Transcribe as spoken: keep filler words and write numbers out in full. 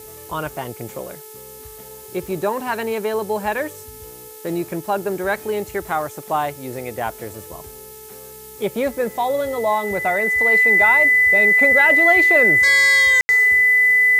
on a fan controller. If you don't have any available headers, then you can plug them directly into your power supply using adapters as well. If you've been following along with our installation guide, then congratulations!